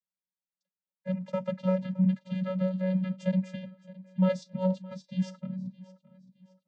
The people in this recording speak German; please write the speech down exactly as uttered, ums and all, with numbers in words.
Ämter bekleideten Mitglieder der Landeszentrale, meist nur aus Prestiggründen.